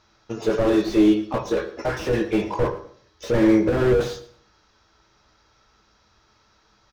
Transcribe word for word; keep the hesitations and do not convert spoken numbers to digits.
Responsibility of the action in court, showing various